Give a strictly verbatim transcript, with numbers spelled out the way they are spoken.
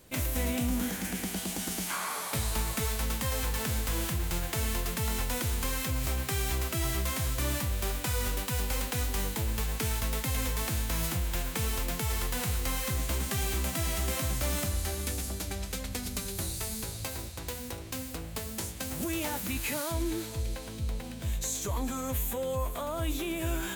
We have become stronger for a year.